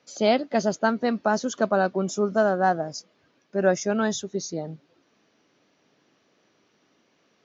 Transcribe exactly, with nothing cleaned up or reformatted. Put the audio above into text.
Cert que s'estan fent passos cap a la consulta de dades, però això no és suficient.